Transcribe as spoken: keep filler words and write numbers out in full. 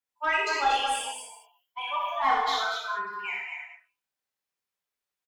According to what you say, I hope that I will challenge Mom to marry her.